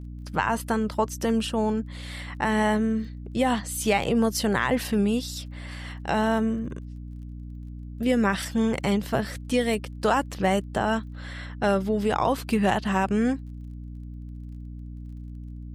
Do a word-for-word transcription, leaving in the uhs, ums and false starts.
war es dann trotzdem schon ähm, ja sehr emotional für mich. Ähm, wir machen einfach direkt dort weiter, äh, wo wir aufgehört haben.